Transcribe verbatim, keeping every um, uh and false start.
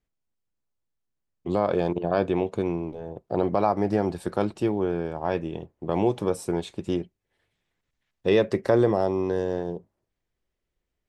لا يعني عادي ممكن. انا بلعب ميديوم ديفيكالتي وعادي يعني بموت بس مش كتير. هي بتتكلم عن